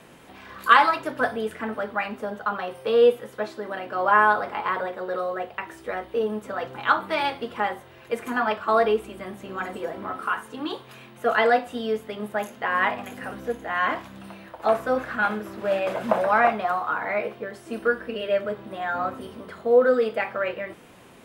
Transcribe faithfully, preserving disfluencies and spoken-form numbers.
I like to put these kind of like rhinestones on my face, especially when I go out. Like I add like a little like extra thing to like my outfit because it's kind of like holiday season, so you want to be like more costumey. So I like to use things like that, and it comes with that. Also comes with more nail art. If you're super creative with nails, you can totally decorate your